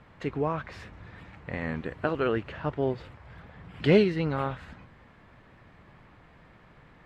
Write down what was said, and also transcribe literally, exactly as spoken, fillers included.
take walks, and elderly couples gazing off